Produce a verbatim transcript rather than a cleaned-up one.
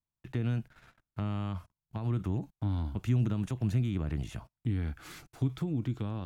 때는 어, 아무래도 어. 비용 부담은 조금 생기기 마련이죠. 예, 보통 우리가